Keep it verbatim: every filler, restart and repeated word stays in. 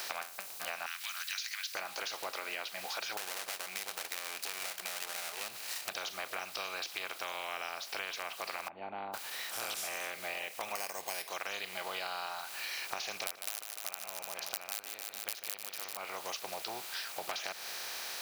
mañana. Bueno, ya sé que me esperan tres o cuatro días. Mi mujer se vuelve loca conmigo porque el jet lag no lleva nada bien. Entonces me planto, despierto a las tres o a las cuatro de la mañana. Entonces me, me pongo la ropa de correr y me voy a, a Central Park para no molestar a nadie. Ves que hay muchos más locos como tú o pasear.